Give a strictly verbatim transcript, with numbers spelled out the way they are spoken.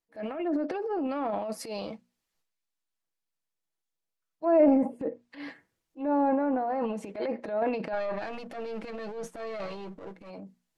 ¿No? Los otros dos no, ¿o sí? Pues no, no, no, de música electrónica, ¿verdad? A mí también que me gusta de ahí, porque